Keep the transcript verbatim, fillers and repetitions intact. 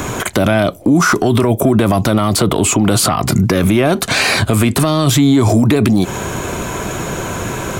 které už od roku devatenáct set osmdesát devět vytváří hudební